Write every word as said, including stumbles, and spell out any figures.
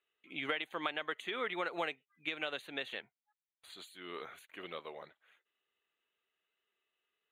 You ready for my number two, or do you want to, want to give another submission? Let's just do, let's give another one.